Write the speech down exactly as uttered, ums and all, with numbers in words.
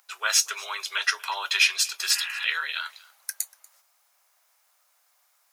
West Des Moines Metropolitan Statistical Area.